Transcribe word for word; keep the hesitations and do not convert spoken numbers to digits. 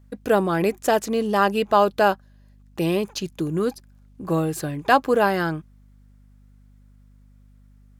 प्रमाणीत चांचणी लागीं पावता तें चिंतूनच गळसणटा पुराय आंग.